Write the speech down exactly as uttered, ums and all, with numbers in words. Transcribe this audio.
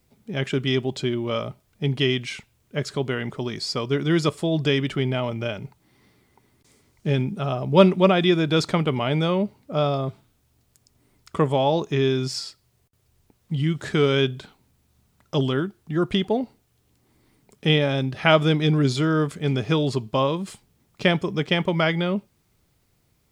actually be able to uh, engage Excalibarium Coalesce. So there there is a full day between now and then. And uh, one one idea that does come to mind, though, uh, Kraval, is you could alert your people and have them in reserve in the hills above Campo, the Campo Magno.